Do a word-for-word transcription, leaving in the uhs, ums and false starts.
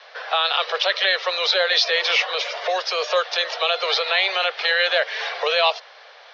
And, and particularly from those early stages, from the fourth to the thirteenth minute, there was a nine minute period there where they off